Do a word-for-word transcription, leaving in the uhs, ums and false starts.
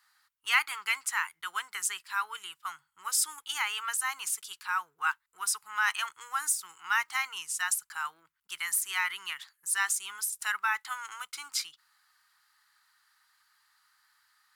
Ya danganta da wanda zai kawo lefen, wasu iyaye maza ne suke kawowa, wasu kuma 'yan uwansu mata ne za su kawo. Gidan su yarinyar za su yi musu tarbatan mutunci.